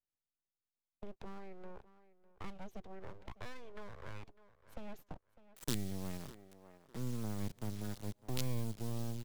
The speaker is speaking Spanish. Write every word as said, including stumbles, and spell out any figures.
Ay, no. Andas de ruido. Ay, no. Sí, esto. Sí, bueno. A ver, cuando recuerdo.